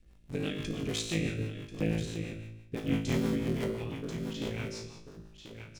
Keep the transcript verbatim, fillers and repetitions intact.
then I'm to understand that, that you do renew your offer, she adds.